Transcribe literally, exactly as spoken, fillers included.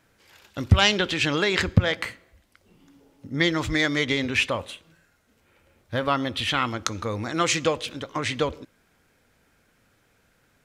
Een plein, dat is een lege plek, min of meer midden in de stad. He, waar men tezamen kan komen. En als je dat, als je dat